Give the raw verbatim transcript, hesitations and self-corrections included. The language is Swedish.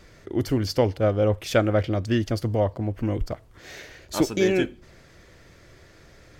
otroligt stolt över och känner verkligen att vi kan stå bakom och promota. Så alltså det är in... typ